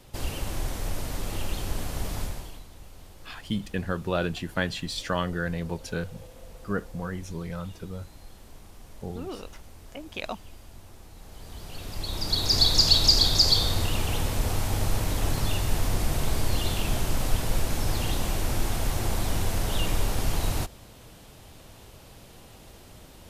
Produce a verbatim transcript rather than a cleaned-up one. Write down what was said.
heat in her blood, and she finds she's stronger and able to grip more easily onto the holds. Ooh, thank you.